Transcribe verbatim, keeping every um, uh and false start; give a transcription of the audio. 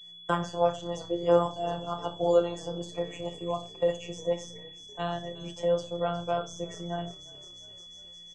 Thanks for watching this video. Um, I'll have all the links in the description if you want to purchase this, and the details for around about sixty-nine.